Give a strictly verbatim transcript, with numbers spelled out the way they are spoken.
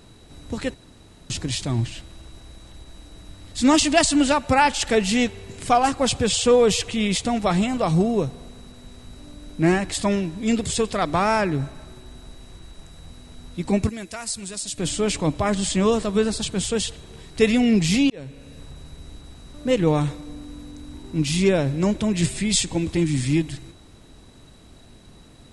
Porque os cristãos, se nós tivéssemos a prática de falar com as pessoas que estão varrendo a rua, né, que estão indo para o seu trabalho, e cumprimentássemos essas pessoas com a paz do Senhor, talvez essas pessoas teriam um dia melhor, um dia não tão difícil como tem vivido.